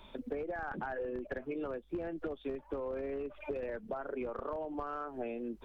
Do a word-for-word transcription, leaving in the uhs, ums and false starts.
espera al tres mil novecientos, esto es eh, Barrio Roma, en